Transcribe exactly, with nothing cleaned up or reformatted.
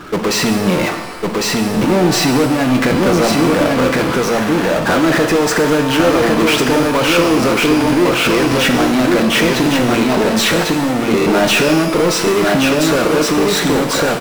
Кто посильнее, кто посильнее. Ну, сегодня они как-то забыли, они как-то забыли. Она хотела сказать Джералду, чтобы он пошел за ту дверь, прежде чем они окончательно, они окончательно увлекли. Иначе она просто рехнется от этого столка.